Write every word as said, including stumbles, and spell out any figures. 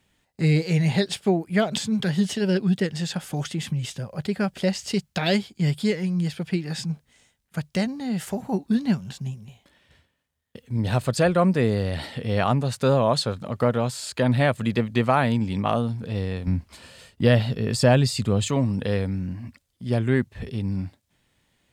Ane Halsboe Jørgensen, der hidtil har været uddannelses- og forskningsminister, og det gør plads til dig i regeringen, Jesper Petersen. Hvordan foregår udnævnelsen egentlig? Jeg har fortalt om det andre steder også, og gør det også gerne her, fordi det, det var egentlig en meget øh, ja, særlig situation. Jeg løb en